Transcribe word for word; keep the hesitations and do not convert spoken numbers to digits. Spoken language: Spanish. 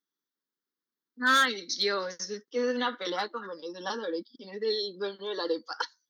Ay, Dios, es que es una pelea con Venezuela sobre quién es el dueño de la arepa.